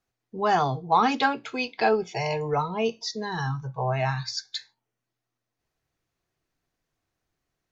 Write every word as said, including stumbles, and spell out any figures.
"Well, why don't we go there right now?" the boy asked.